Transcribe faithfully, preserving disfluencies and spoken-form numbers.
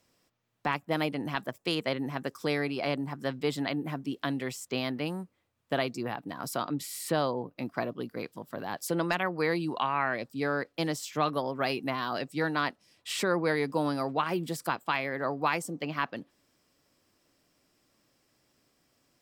back then I didn't have the faith, I didn't have the clarity, I didn't have the vision, I didn't have the understanding that I do have now. So I'm so incredibly grateful for that. So no matter where you are, if you're in a struggle right now, if you're not sure where you're going or why you just got fired or why something happened,